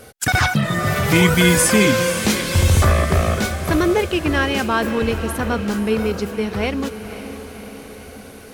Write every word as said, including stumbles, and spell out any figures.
B B C. समंदर के किनारे आबाद होने के सबब मुंबई में जितने गैर